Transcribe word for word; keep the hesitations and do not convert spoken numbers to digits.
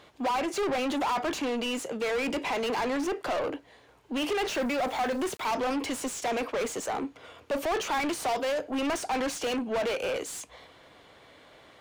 Why does your range of opportunities vary depending on your zip code? We can attribute a part of this problem to systemic racism. Before trying to solve it, we must understand what it is.